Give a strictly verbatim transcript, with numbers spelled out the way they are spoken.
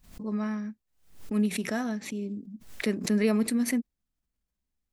Un poco más unificada, así ten- tendría mucho más sentido.